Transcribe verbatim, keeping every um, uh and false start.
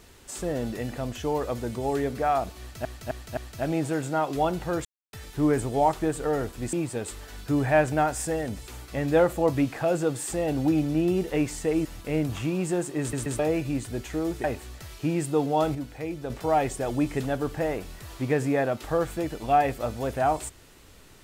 sinned and come short of the glory of God. That means there's not one person who has walked this earth, Jesus, who has not sinned. And therefore, because of sin, we need a Savior. And Jesus is His way. He's the truth. He's the one who paid the price that we could never pay, because He had a perfect life of without sin.